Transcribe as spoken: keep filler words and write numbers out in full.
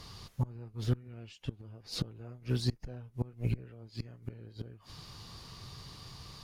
مادربزرگ هشتاد و هفت ساله‌ام روزی ده بار می‌گه راضی‌ام به ارضای خدا.